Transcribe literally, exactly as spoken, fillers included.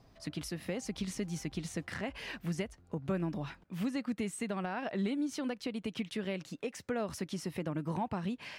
Ce qu'il se fait, ce qu'il se dit, ce qu'il se crée, vous êtes au bon endroit. Vous écoutez C'est dans l'art, l'émission d'actualité culturelle qui explore ce qui se fait dans le Grand Paris